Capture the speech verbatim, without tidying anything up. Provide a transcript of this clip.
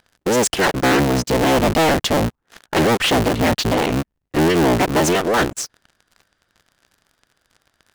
Missus Catburn was delayed a day or two. I hope she'll get here today, and then we'll get busy at once.